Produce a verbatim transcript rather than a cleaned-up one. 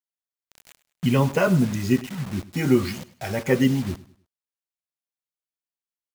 Il entame des études de théologie à l'Académie de